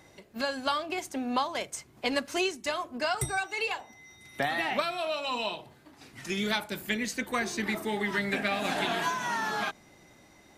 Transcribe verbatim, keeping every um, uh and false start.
the longest mullet in the Please Don't Go Girl video. Bang. Whoa, whoa, whoa, whoa, whoa. Do you have to finish the question before we ring the bell? Or can you...